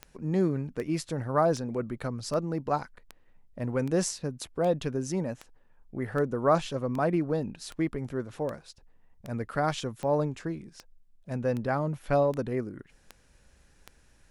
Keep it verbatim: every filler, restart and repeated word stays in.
noon the eastern horizon would become suddenly black, and when this had spread to the zenith, we heard the rush of a mighty wind sweeping through the forest, and the crash of falling trees, and then down fell the deluge.